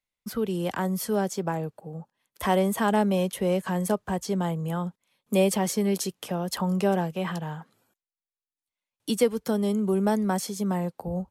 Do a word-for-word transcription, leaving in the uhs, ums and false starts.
소리에 안수하지 말고 다른 사람의 죄에 간섭하지 말며 내 자신을 지켜 정결하게 하라. 이제부터는 물만 마시지 말고